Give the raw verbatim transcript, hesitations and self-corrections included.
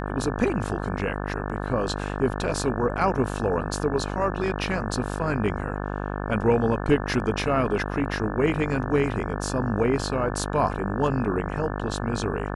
It was a painful conjecture, because if Tessa were out of Florence, there was hardly a chance of finding her, and Romola pictured the childish creature waiting and waiting at some wayside spot in wondering, helpless misery.